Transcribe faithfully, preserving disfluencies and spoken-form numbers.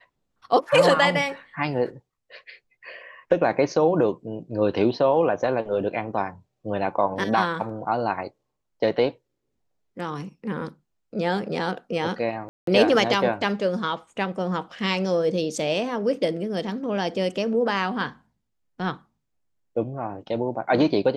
Ủa cái Không người ta không, đang. hai người, tức là cái số được, người thiểu số là sẽ là người được an toàn, người nào còn À đông ở lại chơi tiếp. rồi đó. nhớ nhớ nhớ Ok không? Nếu như Chưa, mà nhớ trong chưa? trong trường hợp trong trường hợp hai người thì sẽ quyết định cái người thắng thua là chơi kéo búa bao ha, phải không? Đúng rồi, cái búa bạc ở dưới chị có